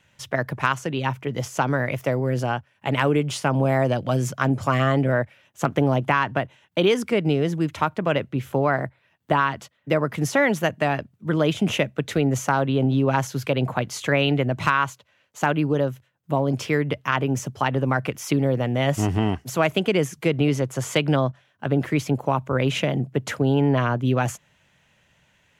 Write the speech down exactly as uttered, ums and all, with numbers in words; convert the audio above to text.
spare capacity after this summer if there was a an outage somewhere that was unplanned or something like that. But it is good news. We've talked about it before, that there were concerns that the relationship between the Saudi and the U S was getting quite strained. In the past, Saudi would have volunteered adding supply to the market sooner than this. Mm-hmm. So I think it is good news. It's a signal of increasing cooperation between uh, the U S